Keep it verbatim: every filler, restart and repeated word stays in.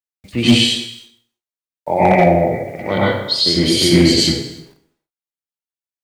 Puis, en... ouais, c'est...